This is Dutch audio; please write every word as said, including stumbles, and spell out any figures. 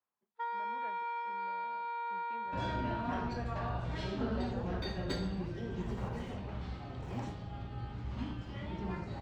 Mijn moeder in de, toen de kinderen...